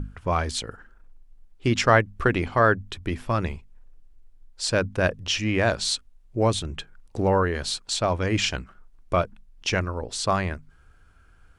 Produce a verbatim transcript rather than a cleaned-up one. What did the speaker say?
advisor. He tried pretty hard to be funny, said that G S wasn't glorious salvation, but general science.